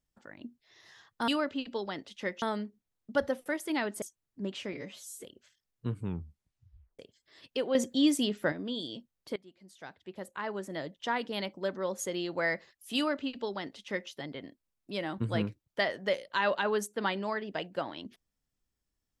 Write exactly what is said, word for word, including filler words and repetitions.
suffering. Um, fewer people went to church. Um, but the first thing I would say is make sure you're safe. Mm-hmm. Safe. It was easy for me to deconstruct because I was in a gigantic liberal city where fewer people went to church than didn't. You know, mm-hmm. like that. That I I was the minority by going.